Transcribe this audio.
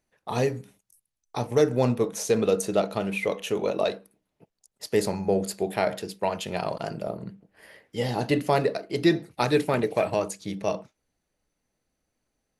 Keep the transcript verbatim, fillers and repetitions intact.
I've I've read one book similar to that kind of structure where like it's based on multiple characters branching out and um yeah, I did find it it did I did find it quite hard to keep up.